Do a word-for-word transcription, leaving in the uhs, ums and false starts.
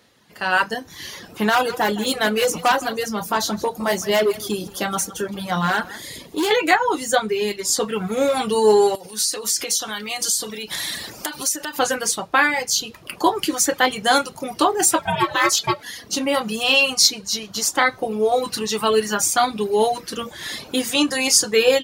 Afinal, ele está ali na mesma, quase na mesma faixa, um pouco mais velho que, que a nossa turminha lá. E é legal a visão dele sobre o mundo, os seus questionamentos sobre tá, você está fazendo a sua parte, como que você está lidando com toda essa problemática de meio ambiente, de, de estar com o outro, de valorização do outro, e vindo isso dele,